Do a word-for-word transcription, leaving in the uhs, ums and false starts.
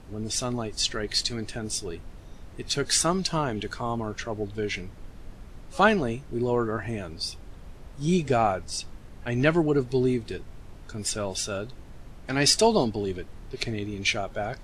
when the sunlight strikes too intensely. It took some time to calm our troubled vision. Finally, we lowered our hands. "Ye gods, I never would have believed it," Conseil said. "And I still don't believe it," the Canadian shot back.